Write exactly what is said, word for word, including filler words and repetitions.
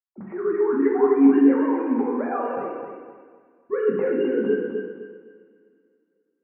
superiority or even their own morality. Ready,